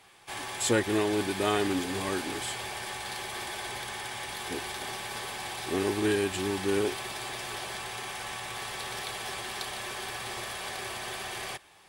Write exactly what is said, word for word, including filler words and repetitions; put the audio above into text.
second only to diamonds in hardness. But run over the edge a little bit.